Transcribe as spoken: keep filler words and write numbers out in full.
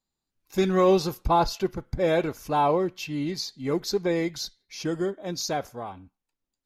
Thin rolls of pasta prepared of flour, cheese, yolks of eggs, sugar, and saffron.